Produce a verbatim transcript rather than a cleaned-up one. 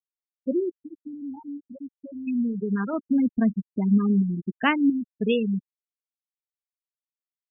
Международная профессиональная музыкальная премия.